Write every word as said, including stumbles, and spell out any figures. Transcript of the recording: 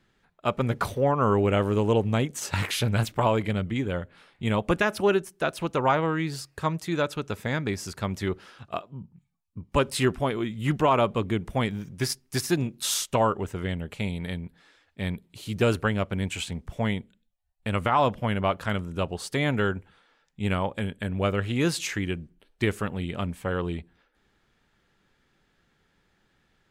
up in the corner or whatever, the little night section that's probably going to be there, you know, but that's what it's, that's what the rivalries come to. That's what the fan bases come to. Uh, but to your point, you brought up a good point. This, this didn't start with Evander Kane, and, and he does bring up an interesting point and a valid point about kind of the double standard, you know, and, and whether he is treated differently, unfairly.